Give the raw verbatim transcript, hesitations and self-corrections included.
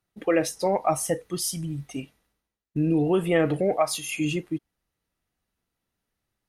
pour l'instant à cette possibilité. Nous reviendrons à ce sujet plus tard.